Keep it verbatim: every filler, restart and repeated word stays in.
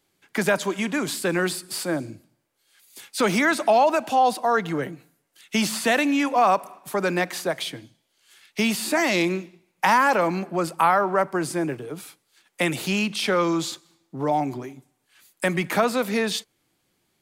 because that's what you do. Sinners sin. So here's all that Paul's arguing. He's setting you up for the next section. He's saying Adam was our representative and he chose wrongly. And because of his